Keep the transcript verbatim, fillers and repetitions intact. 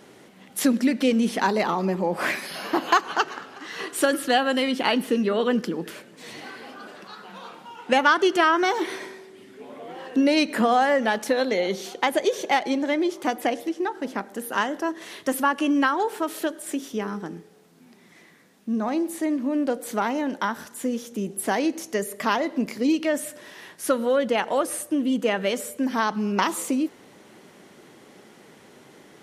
Zum Glück gehen nicht alle Arme hoch. Sonst wären wir nämlich ein Seniorenclub. Wer war die Dame? Nicole, natürlich. Also ich erinnere mich tatsächlich noch, ich habe das Alter, das war genau vor vierzig Jahren. neunzehnhundertzweiundachtzig, die Zeit des Kalten Krieges. Sowohl der Osten wie der Westen haben massiv